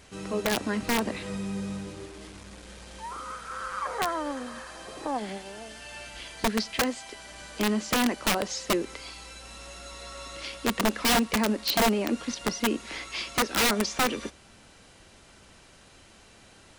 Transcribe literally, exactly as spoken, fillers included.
pulled out my father. He was dressed in a Santa Claus suit. He'd been climbing down the chimney on Christmas Eve, his arms loaded with